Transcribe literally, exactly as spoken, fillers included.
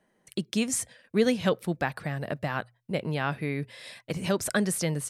It gives really helpful background about Netanyahu. It helps understand the